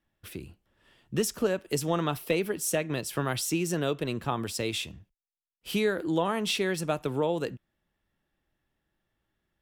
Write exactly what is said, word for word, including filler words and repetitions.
This clip is one of my favorite segments from our season opening conversation. Here, Lauren shares about the role that